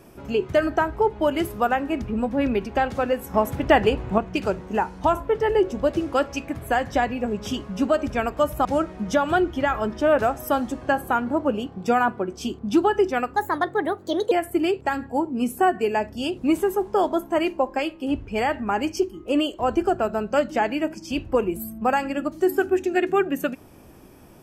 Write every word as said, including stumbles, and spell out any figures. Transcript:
तेणु तांको police Balangir भीमभोई medical college hospital में भर्ती करथिला। हॉस्पिटल में युवती चिकित्सा जारी रही। युवती जनक संबलपुर जमनकीरा अंचल संयुक्ता सांढ बोली जना पड़ी। युवती जनक संबलपुर केमिति आसिले तांको निशा देला किए निशासक्त अवस्था पकाई केही फेरार मारी कि एनी अधिक तदंत जारी रखिछि पुलिस। बलांगीर गुप्तेश्वर पुष्टिंग रिपोर्ट विश्व।